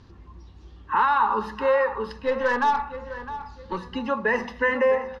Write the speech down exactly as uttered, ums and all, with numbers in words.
हाँ, उसके उसके जो है ना, उसकी जो बेस्ट फ्रेंड है